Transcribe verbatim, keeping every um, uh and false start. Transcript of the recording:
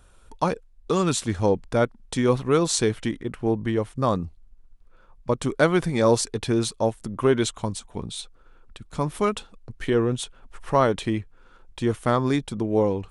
I earnestly hope that to your real safety it will be of none, but to everything else it is of the greatest consequence, to comfort, appearance, propriety, to your family, to the world.